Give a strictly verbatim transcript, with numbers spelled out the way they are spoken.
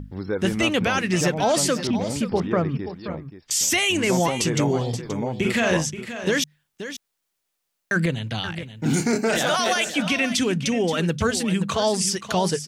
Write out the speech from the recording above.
The thing about it is it also keeps people from saying they want to duel because there's there's they're gonna die. It's not like you get into a duel and the person who calls calls it